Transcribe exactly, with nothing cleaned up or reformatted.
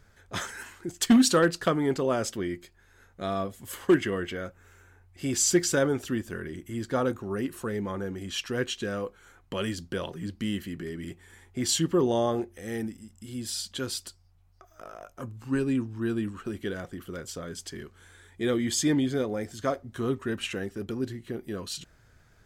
Two starts coming into last week uh, for Georgia. He's six seven, three thirty. He's got a great frame on him. He's stretched out, but he's built. He's beefy, baby. He's super long, and he's just a really, really, really good athlete for that size, too. You know, you see him using that length. He's got good grip strength, the ability to, you know,